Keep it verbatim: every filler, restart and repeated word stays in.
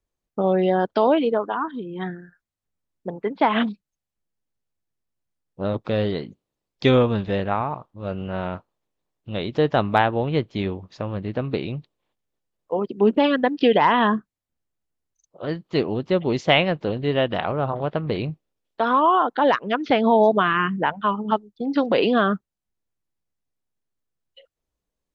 Rồi à, tối đi đâu đó thì à, mình tính sao? Ok vậy trưa mình về đó mình à, nghỉ tới tầm ba bốn giờ chiều xong mình đi tắm biển. Ủa buổi sáng anh tắm chưa đã à? Ủa chứ, ủa, chứ buổi sáng anh tưởng đi ra đảo rồi không có tắm biển. có có lặn ngắm san hô mà lặn không không chín xuống biển hả?